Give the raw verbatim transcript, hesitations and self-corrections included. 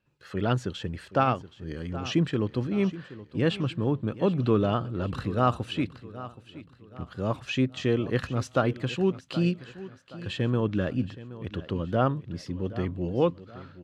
פרילנסר שנפטר, היורשים שלו טובים, יש משמעות מאוד גדולה לבחירה החופשית. לבחירה החופשית של איך נעשתה ההתקשרות, כי קשה מאוד להעיד את אותו אדם מסיבות די ברורות.